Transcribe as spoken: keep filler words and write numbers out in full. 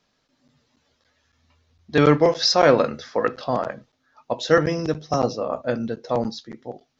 They were both silent for a time, observing the plaza and the townspeople.